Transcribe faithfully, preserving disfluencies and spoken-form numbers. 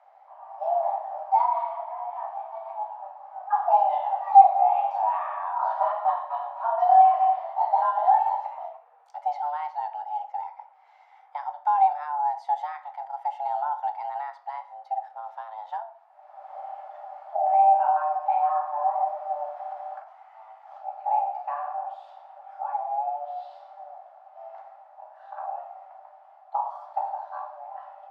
Het is onwijs leuk om met Erik te werken. Ja, op het podium houden we het zo zakelijk en professioneel mogelijk en daarnaast blijven we natuurlijk gewoon vader en zoon.